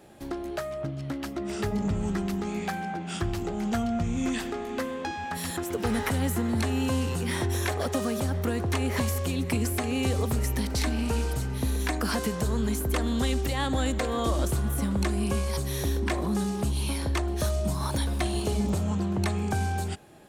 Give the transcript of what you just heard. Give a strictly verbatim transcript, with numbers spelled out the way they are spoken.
З тобою на край землі, готова я пройти, хай скільки сил вистачить. Кохати до нестями, прямо й до сонця ми.